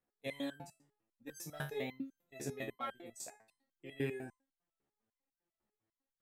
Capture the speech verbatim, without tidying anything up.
and this methane is emitted by the insect. It is